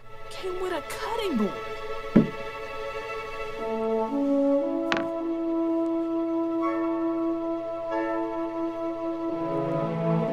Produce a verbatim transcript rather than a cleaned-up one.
came with a cutting board.